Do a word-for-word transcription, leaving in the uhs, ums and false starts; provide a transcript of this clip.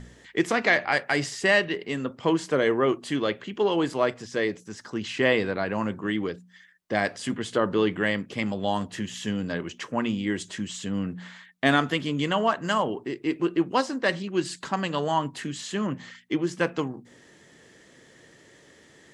It's like I, I, I said in the post that I wrote too, like people always like to say it's this cliche that I don't agree with, that superstar Billy Graham came along too soon, that it was twenty years too soon. And I'm thinking, you know what? No, it, it, it wasn't that he was coming along too soon. It was that the